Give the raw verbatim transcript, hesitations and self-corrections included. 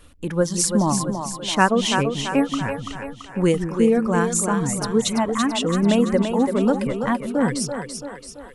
It was a small, shuttle-shaped aircraft with clear glass sides which had actually made them overlook it at first.